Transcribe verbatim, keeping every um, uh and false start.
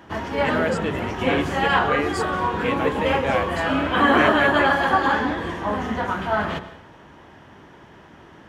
interested and engaged in different ways, and I think that I, I think